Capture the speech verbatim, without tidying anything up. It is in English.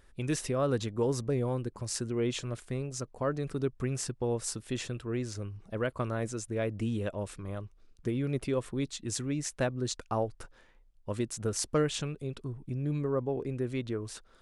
In this theology goes beyond the consideration of things according to the principle of sufficient reason and recognizes the idea of man, the unity of which is re-established out of its dispersion into innumerable individuals,